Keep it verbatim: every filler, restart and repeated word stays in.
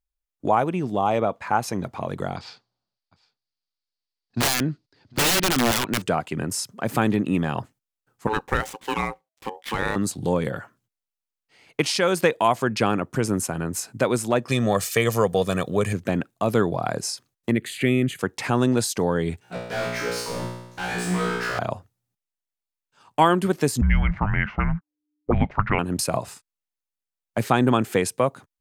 Why would he lie about passing the polygraph? Then, buried in a mountain of documents, I find an email from a prosecutor to John's lawyer. It shows they offered John a prison sentence that was likely more favorable than it would have been otherwise, in exchange for telling the story about Driscoll at his murder trial. Armed with this new information, I look for John himself. I find him on Facebook